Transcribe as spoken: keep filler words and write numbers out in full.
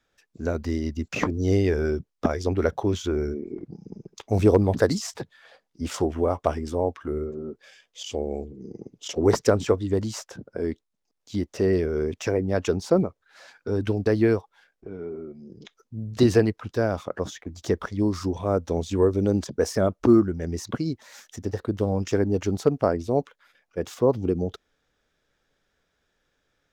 l'un des des pionniers, heu, par exemple de la cause, heu, environnementaliste. Il faut voir par exemple, heu, son son western survivaliste, heu, qui était, heu, Jeremiah Johnson, heu, dont d'ailleurs, hem, des années plus tard, lorsque DiCaprio jouera dans The Revenant, bah, c'est un peu le même esprit. C'est-à-dire que dans Jeremiah Johnson, par exemple, Redford voulait montrer